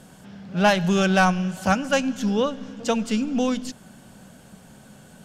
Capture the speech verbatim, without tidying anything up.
lại vừa làm sáng danh Chúa trong chính môi trường